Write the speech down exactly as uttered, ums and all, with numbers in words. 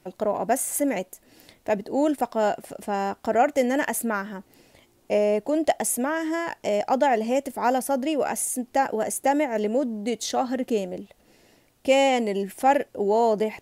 القراءة بس سمعت. فبتقول فق... فقررت ان انا اسمعها. آه كنت اسمعها آه اضع الهاتف على صدري وأست... واستمع لمدة شهر كامل. كان الفرق واضح